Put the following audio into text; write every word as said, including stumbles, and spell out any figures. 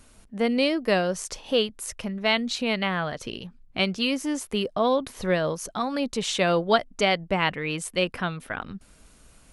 The new Ghost hates conventionality and uses the old thrills only to show what dead batteries they come from.